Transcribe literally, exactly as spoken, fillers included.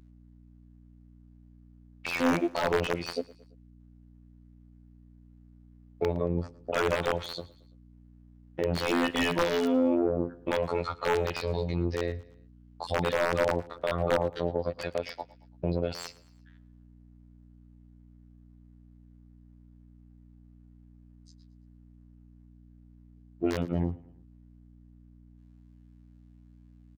비행기 타본 적 있어? 너는 거의 나도 없어. 왠지 일본만큼 가까운 게 중국인데 거기를 안 가고 안 가봤던 것 같아가지고 궁금했어. 음.